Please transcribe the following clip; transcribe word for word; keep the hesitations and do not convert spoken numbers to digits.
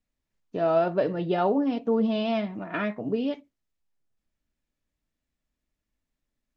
Trời ơi, vậy mà giấu he tôi he mà ai cũng biết.